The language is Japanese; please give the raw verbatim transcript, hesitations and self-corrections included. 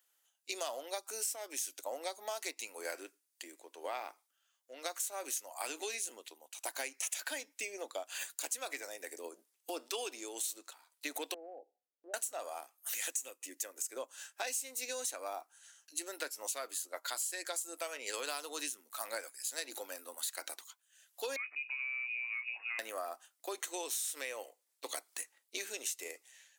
今音楽サービスとか音楽マーケティングをやるっていうことは、音楽サービスのアルゴリズムとの戦い、戦いっていうのか、勝ち負けじゃないんだけど、をどう利用するかっていうことを、やつらは、やつらって言っちゃうんですけど、配信事業者は自分たちのサービスが活性化するためにいろいろアルゴリズムを考えるわけですね。リコメンドの仕方とか。こういうには、こういう曲を進めようとかっていうふうにして、